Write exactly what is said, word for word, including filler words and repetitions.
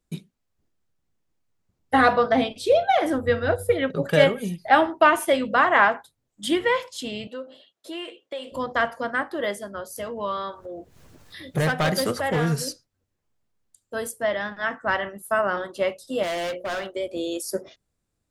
Tá bom da gente ir mesmo, viu, meu filho? Eu Porque quero ir. é um passeio barato, divertido, que tem contato com a natureza. Nossa, eu amo. Só que eu Prepare tô suas esperando, coisas. tô esperando a Clara me falar onde é que é, qual é o endereço.